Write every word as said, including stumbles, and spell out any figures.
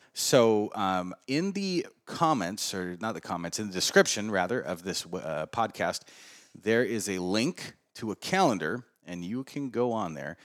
So um, in the comments, or not the comments, in the description, rather, of this uh, podcast, there is a link to a calendar, and you can go on there